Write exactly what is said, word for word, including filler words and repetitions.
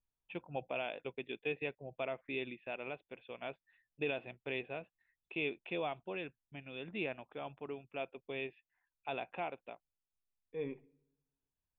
mucho como para lo que yo te decía, como para fidelizar a las personas de las empresas que, que van por el menú del día, no que van por un plato pues a la carta. Sí.